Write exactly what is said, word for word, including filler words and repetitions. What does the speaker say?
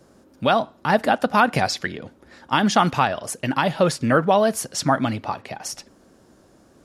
Well, I've got the podcast for you. I'm Sean Pyles, and I host NerdWallet's Smart Money Podcast.